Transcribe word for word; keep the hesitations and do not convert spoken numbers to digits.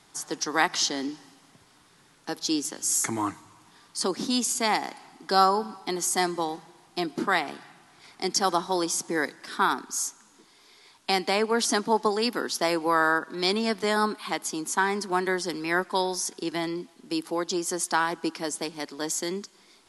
It's the direction of Jesus. Come on. So he said, go and assemble and pray until the Holy Spirit comes. And they were simple believers. They were, many of them had seen signs, wonders, and miracles even before Jesus died because they had listened